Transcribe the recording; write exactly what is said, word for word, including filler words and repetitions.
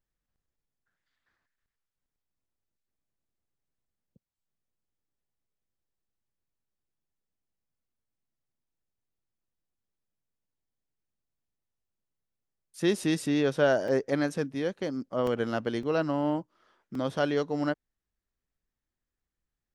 Sí, sí, sí, o sea, eh, en el sentido es que, a ver, en la película no, no salió como una